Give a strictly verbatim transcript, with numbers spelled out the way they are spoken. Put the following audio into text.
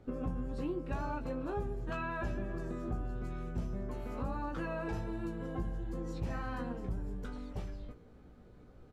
Think of your mother before the